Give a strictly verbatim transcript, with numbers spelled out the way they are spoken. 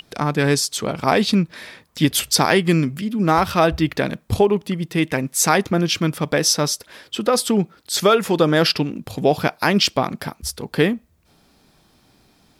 A D H S zu erreichen, dir zu zeigen, wie du nachhaltig deine Produktivität, dein Zeitmanagement verbesserst, sodass du zwölf oder mehr Stunden pro Woche einsparen kannst, okay?